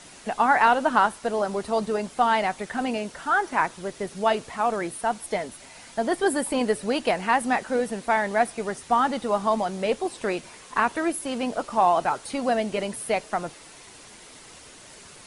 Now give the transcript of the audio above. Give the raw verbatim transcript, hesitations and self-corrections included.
are out of the hospital and we're told doing fine after coming in contact with this white powdery substance. Now, this was the scene this weekend. Hazmat crews and fire and rescue responded to a home on Maple Street after receiving a call about two women getting sick from a